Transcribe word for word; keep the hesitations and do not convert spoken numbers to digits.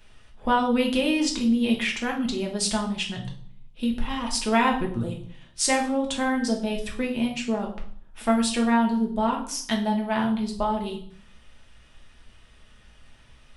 While we gazed in the extremity of astonishment, he passed rapidly several turns of a three-inch rope, first around the box and then around his body.